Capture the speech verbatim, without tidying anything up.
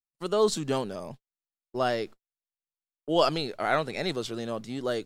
for those who don't know, like, well, I mean, I don't think any of us really know. Do you like